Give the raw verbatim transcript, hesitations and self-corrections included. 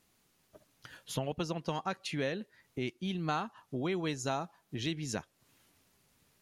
Son représentant actuel est Ilma Wewesa Gebiza.